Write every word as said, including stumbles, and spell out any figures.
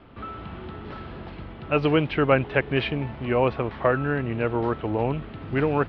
As a wind turbine technician, you always have a partner and you never work alone. We don't work